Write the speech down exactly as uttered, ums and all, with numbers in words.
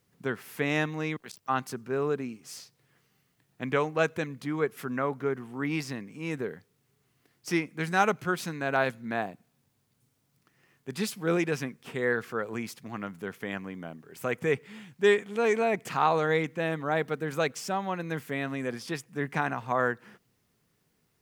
their family responsibilities. And don't let them do it for no good reason either. See, there's not a person that I've met that just really doesn't care for at least one of their family members. Like they, they, they like tolerate them, right? But there's like someone in their family that is just, they're kind of hard.